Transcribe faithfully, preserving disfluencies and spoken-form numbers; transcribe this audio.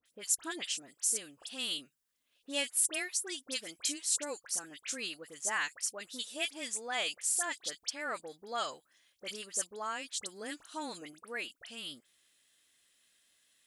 His punishment soon came. He had scarcely given two strokes on the tree with his axe when he hit his leg such a terrible blow that he was obliged to limp home in great pain.